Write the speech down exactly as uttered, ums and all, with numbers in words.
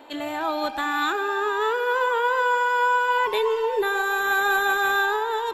leo ta